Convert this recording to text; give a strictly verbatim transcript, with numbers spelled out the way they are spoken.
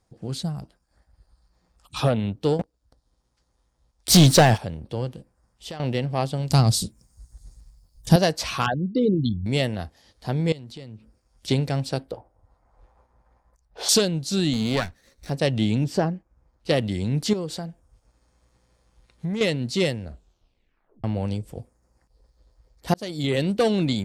菩萨的，很多记载很多的，像莲花生大师，他在禅定里面呢、啊，他面见金刚萨埵，甚至于啊，他在灵山，在灵鷲山面见了、啊、摩尼佛，他在岩洞里